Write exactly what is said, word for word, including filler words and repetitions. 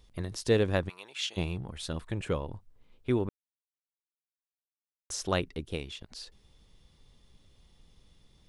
And instead of having any shame or self-control, he will be slight occasions.